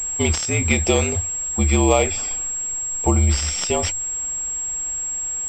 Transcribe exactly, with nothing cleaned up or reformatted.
Mixé Get On With Your Life pour le musicien